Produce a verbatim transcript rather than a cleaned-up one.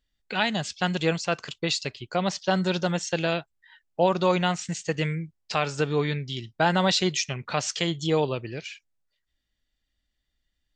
Aynen Splendor yarım saat kırk beş dakika ama Splendor'da mesela orada oynansın istediğim tarzda bir oyun değil. Ben ama şey düşünüyorum. Cascadia olabilir.